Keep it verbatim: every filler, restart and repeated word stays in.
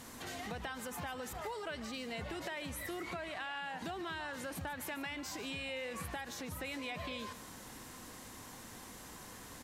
Бо там залишилось пол родини, тут із Туркою, а вдома залишився менш і старший син, який